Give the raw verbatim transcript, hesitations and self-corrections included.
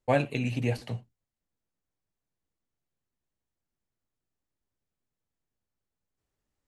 ¿Cuál elegirías tú?